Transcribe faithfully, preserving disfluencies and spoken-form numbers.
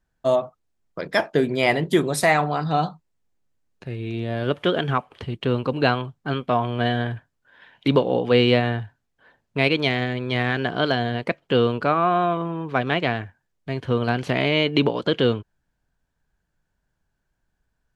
Ờ, khoảng cách từ nhà đến trường có xa không anh hả? Thì à, lúc trước anh học thì trường cũng gần, anh toàn à, đi bộ về à, ngay cái nhà nhà anh ở là cách trường có vài mét à, nên thường là anh sẽ đi bộ tới trường.